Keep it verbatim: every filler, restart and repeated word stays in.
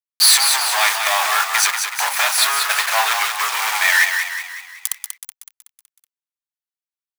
Susan Lightbauer is a professor at the College of William and Mary.